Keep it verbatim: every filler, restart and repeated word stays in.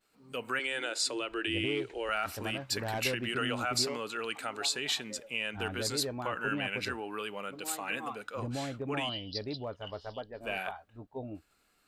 they'll bring in a celebrity jadi, or athlete to contribute, or you'll have video, some of those early conversations, and their nah, business partner or manager will really want to define it. And they'll be like, oh, what do you... Jadi buat sahabat-sahabat jangan lupa dukung